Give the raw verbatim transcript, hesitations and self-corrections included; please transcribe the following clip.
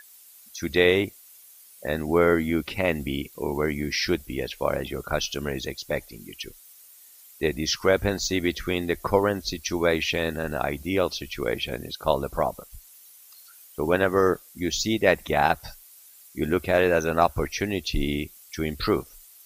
today and where you can be or where you should be as far as your customer is expecting you to. The discrepancy between the current situation and the ideal situation is called a problem. So whenever you see that gap, you look at it as an opportunity to improve.